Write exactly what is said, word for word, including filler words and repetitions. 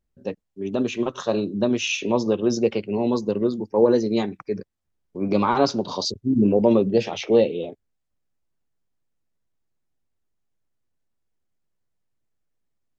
مش ده مش مدخل، ده مش مصدر رزقك، لكن هو مصدر رزقه، فهو لازم يعمل كده. ويبقى معاه ناس متخصصين، الموضوع ما يبقاش عشوائي يعني.